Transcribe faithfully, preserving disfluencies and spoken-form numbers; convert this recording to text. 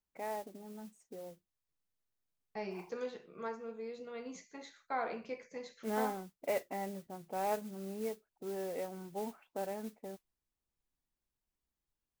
Cara, mesmo ansiosa. Ei, então, mas mais uma vez, não é nisso que tens que focar. Em que é que tens que focar? Não, é, é no jantar, no Mia, porque é um bom restaurante. é-